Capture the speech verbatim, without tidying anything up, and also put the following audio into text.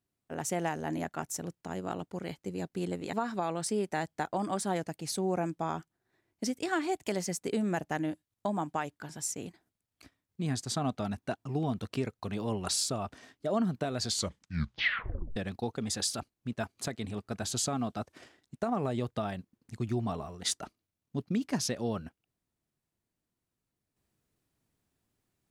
selälläni ja katsellut taivaalla purjehtivia pilviä. Vahva olo siitä, että on osa jotakin suurempaa ja sitten ihan hetkellisesti ymmärtänyt oman paikkansa siinä. Niinhän sitä sanotaan, että luonto kirkkoni olla saa. Ja onhan tällaisessa teidän kokemisessa, mitä säkin Hilkka tässä sanotat, niin tavallaan jotain niin kuin jumalallista. Mutta mikä se on?